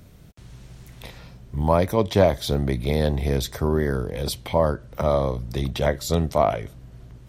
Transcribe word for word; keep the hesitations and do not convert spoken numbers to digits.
Michael Jackson began his career as part of the Jackson Five.